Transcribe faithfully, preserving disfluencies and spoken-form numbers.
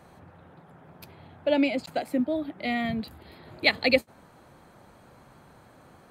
But I mean, it's just that simple, and yeah, I guess